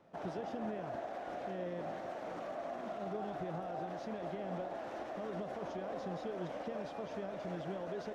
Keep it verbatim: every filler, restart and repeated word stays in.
Position there. Um, I don't know if he has, I haven't seen it again, but that was my first reaction, so it was Kenny's first reaction as well. But it's